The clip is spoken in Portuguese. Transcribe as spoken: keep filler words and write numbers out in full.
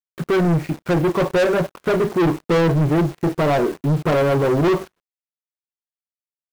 que permite fazer com a perna cada corpo, em vez de separar um paralelo ao outro,